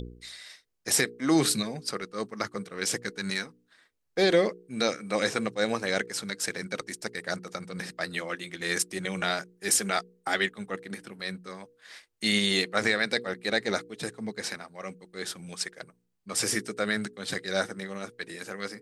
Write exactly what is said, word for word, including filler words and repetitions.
ese plus, ¿no? Sobre todo por las controversias que ha tenido. Pero no, no, eso no podemos negar que es un excelente artista que canta tanto en español, inglés, tiene una, es una hábil con cualquier instrumento y prácticamente cualquiera que la escucha es como que se enamora un poco de su música, ¿no? No sé si tú también con Shakira has tenido una experiencia, algo así.